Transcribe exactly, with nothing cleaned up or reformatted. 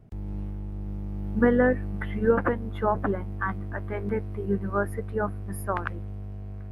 Miller grew up in Joplin and attended the University of Missouri.